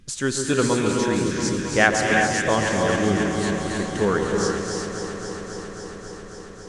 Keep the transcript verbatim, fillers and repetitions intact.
Stir stood among the trees, gasping, staunching their wounds, victorious.